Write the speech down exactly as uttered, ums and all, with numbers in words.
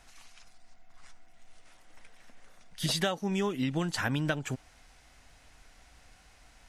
기시다 후미오 일본 자민당 총